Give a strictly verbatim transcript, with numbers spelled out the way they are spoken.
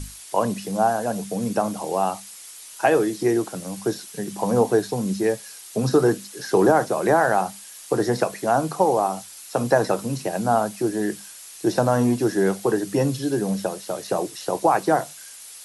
保你平安啊，让你鸿运当头啊。还有一些就可能会朋友会送你一些红色的手链脚链啊，或者是小平安扣啊，上面带个小铜钱呢、啊，就是就相当于就是或者是编织的这种小小小小挂件儿。